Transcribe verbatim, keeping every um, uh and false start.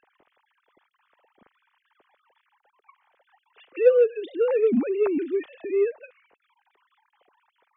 Сделай сами моей света.